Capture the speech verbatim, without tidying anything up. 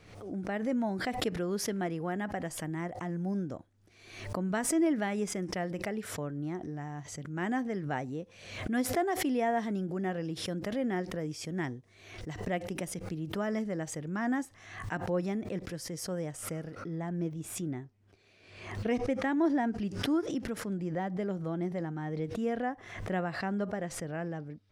un par de monjas que producen marihuana para sanar al mundo. Con base en el Valle Central de California, las Hermanas del Valle no están afiliadas a ninguna religión terrenal tradicional. Las prácticas espirituales de las hermanas apoyan el proceso de hacer la medicina. Respetamos la amplitud y profundidad de los dones de la Madre Tierra, trabajando para cerrar la